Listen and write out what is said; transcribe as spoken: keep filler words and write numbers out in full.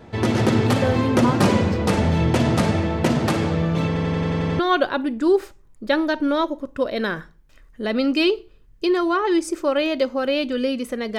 noɗo Abdou Diouf jangatno ko to ena Lamine Gueye ina wawi siforede horejo leydi Sénégal